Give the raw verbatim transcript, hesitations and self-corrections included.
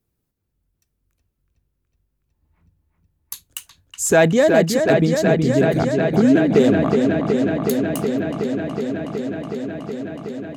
Sadiya na cin abinci a cikin kullum da yamma.